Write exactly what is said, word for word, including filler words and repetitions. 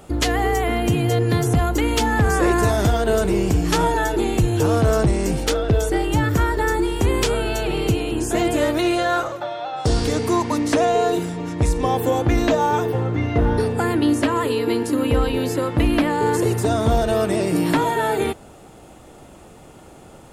Let me dive into your utopia.